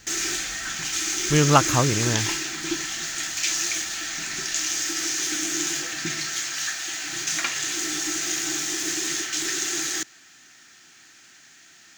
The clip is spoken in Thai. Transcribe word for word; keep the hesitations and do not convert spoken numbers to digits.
มึงยังรักเขาอยู่นี่ไหม